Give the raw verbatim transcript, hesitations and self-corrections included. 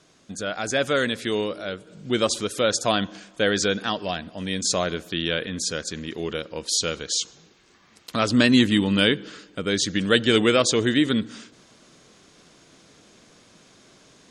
And uh, as ever, and if you're uh, with us for the first time, there is an outline on the inside of the uh, insert in the order of service. As many of you will know, uh, those who've been regular with us or who've even